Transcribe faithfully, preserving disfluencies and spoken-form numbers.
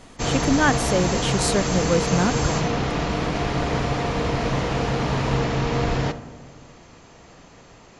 She could not say that she certainly was not going with him.